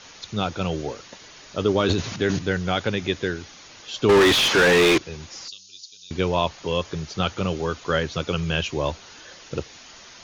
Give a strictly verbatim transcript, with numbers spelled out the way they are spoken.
it's not going to work. Otherwise, it's, they're they're not going to get their story straight, and somebody's going to go off book, and it's not going to work right. It's not going to mesh well. But if